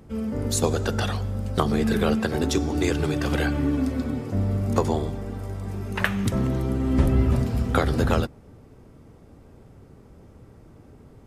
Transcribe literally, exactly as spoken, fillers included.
சுகத்தை தரோம். நாம எதிர்காலத்தை நினைச்சு முன்னேறணுமே தவிர அவன் கடந்த கால